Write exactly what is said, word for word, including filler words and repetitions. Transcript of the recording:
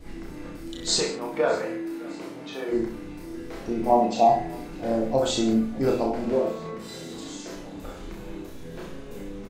signal going to the monitor. Uh, obviously, you have not been working.